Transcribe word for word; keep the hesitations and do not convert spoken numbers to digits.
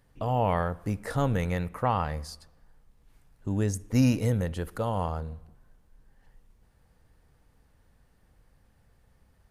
are becoming in Christ, who is the image of God.